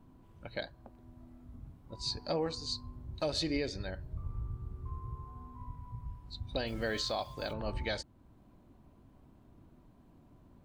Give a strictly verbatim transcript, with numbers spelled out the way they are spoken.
Okay. Let's see. Oh, where's this? Oh, the C D is in there. It's playing very softly. I don't know if you guys...